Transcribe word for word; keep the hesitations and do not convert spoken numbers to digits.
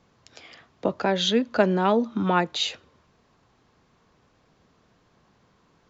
покажи канал матч